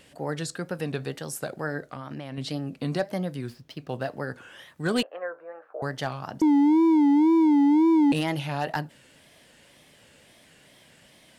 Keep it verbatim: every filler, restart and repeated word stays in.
gorgeous group of individuals that were um, managing in-depth interviews with people that were really interviewing for jobs and had a